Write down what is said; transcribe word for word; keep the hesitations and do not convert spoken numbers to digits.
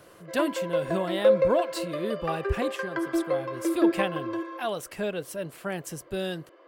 Don't You Know Who I Am, brought to you by Patreon subscribers Phil Cannon, Alice Curtis and Francis Burns.